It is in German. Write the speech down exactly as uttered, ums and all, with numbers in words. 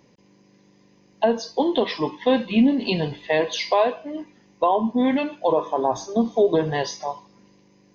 Als Unterschlupfe dienen ihnen Felsspalten, Baumhöhlen oder verlassene Vogelnester.